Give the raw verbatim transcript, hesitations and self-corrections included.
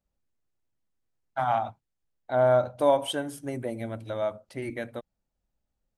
हाँ। अ, तो ऑप्शंस नहीं देंगे मतलब आप, ठीक है तो।